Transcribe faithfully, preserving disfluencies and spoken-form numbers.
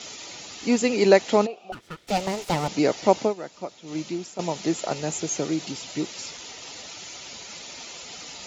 Using electronic payment, there will be a proper record to reduce some of these unnecessary disputes.